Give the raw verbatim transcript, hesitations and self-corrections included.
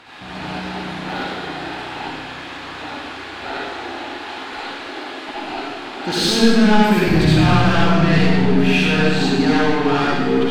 The sliver of it is found out maple with shreds of yellow hardwood.